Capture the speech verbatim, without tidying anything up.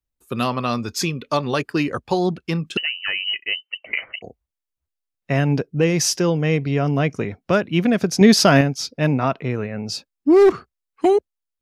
phenomenon that seemed unlikely are pulled into... And they still may be unlikely, but even if it's new science and not aliens. Woo!